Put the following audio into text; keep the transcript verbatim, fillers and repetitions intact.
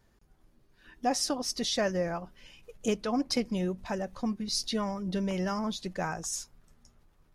La source de chaleur est obtenue par la combustion de mélanges de gaz.